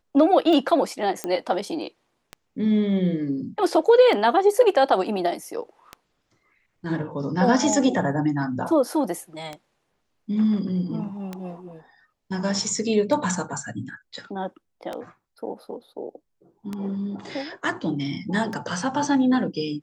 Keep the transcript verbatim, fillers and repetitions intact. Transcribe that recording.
のもいいかもしれないですね、試しに。うん、でもそこで流しすぎたら多分意味ないですよ。なるほど。流しすぎたらダメなんだ。そう、そうですね。うんうんうんうんうんうん、流しすぎるとパサパサになっちゃう。なっちゃう。そうそうそう。うん、あとね、なんかパサパサになる原因っ